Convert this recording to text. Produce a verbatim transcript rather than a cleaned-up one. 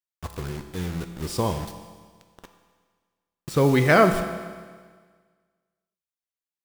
in the Psalms. So we have